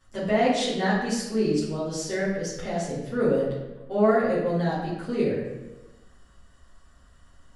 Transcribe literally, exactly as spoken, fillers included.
The bag should not be squeezed while the syrup is passing through it, or it will not be clear.